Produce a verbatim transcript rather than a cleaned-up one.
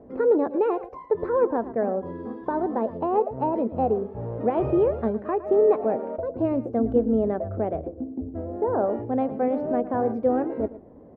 Coming up next, the Powerpuff Girls, followed by Ed, Edd, and Eddy, right here on Cartoon Network. My parents don't give me enough credit. So, when I furnished my college dorm with